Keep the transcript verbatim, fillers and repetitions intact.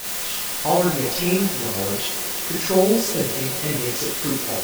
Already attained knowledge controls thinking and makes it fruitful.